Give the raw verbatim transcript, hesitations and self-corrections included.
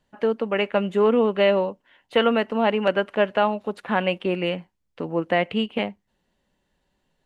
हो तो बड़े कमजोर हो गए हो, चलो मैं तुम्हारी मदद करता हूँ कुछ खाने के लिए। तो बोलता है ठीक है।